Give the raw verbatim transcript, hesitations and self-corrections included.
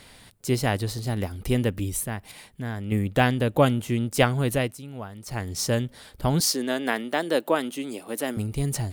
接下来就剩下两天的比赛，那女单的冠军将会在今晚产生，同时呢，男单的冠军也会在明天产